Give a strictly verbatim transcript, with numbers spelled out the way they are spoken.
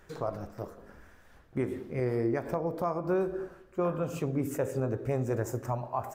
kvadratlıq bir e, yataq otağıdır. Gördüyünüz kimi bir hissəsində də pəncərəsi tam açıq.